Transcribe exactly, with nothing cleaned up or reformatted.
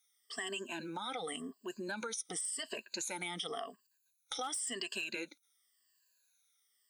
planning and modeling with numbers specific to San Angelo, plus syndicated